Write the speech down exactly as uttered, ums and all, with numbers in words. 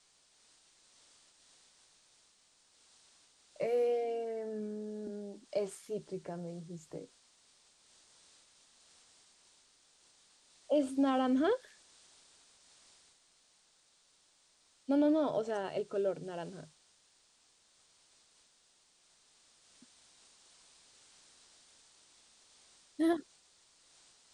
Em, es cítrica, me dijiste. ¿Es naranja? No, no, no, o sea, el color naranja.